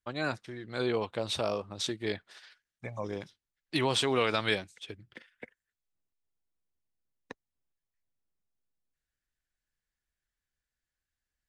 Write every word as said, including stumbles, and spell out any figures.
Mañana estoy medio cansado, así que tengo que... Y vos seguro que también. Sí.